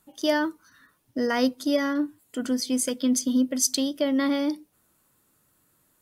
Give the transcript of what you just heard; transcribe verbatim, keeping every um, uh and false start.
किया, लाइक किया, to to three seconds यहीं पर स्टे करना है।